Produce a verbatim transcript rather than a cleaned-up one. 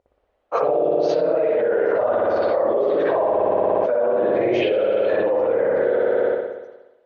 Cold semi-arid climates are mostly common, found in Asia and North America.